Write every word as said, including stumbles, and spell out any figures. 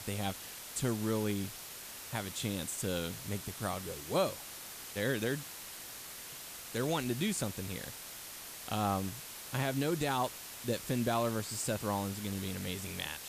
they have to really have a chance to make the crowd go, whoa, they're they're they're wanting to do something here. Um, I have no doubt that Finn Balor versus Seth Rollins is going to be an amazing match.